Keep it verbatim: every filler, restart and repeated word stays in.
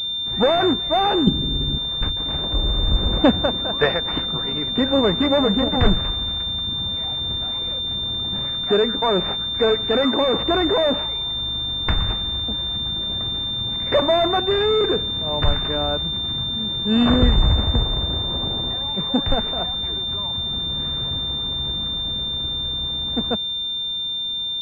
Run! Run! That scream. Keep moving, keep moving, keep moving. Get in close. Get, get in close, get in close. Come on, my dude! Oh my god.